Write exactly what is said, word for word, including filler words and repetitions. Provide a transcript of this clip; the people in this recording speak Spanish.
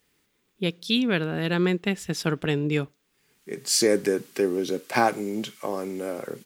Y aquí verdaderamente se sorprendió. It said that there was a patent on uh,